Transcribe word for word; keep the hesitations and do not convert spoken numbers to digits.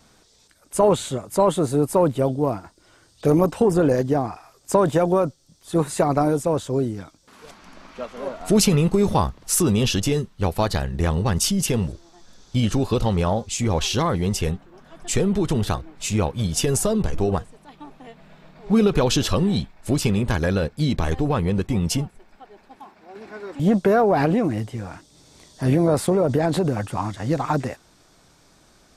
造势，造势是造结果，对我们投资来讲，造结果就相当于造收益。福庆林规划四年时间要发展两万七千亩，一株核桃苗需要十二元钱，全部种上需要一千三百多万。为了表示诚意，福庆林带来了一百多万元的定金。一百万零一地，用个塑料便池袋装着一大袋。